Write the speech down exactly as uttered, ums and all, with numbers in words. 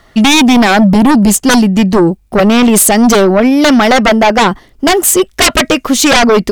ಇಡೀ ದಿನ ಬಿರು ಬಿಸ್ಲಲ್ಲಿದ್ದಿದ್ದು ಕೊನೆಯಲ್ಲಿ ಸಂಜೆ ಒಳ್ಳೆ ಮಳೆ ಬಂದಾಗ ನಂಗ್ ಸಿಕ್ಕಾಪಟ್ಟೆ ಖುಷಿ ಆಗೋಯ್ತು.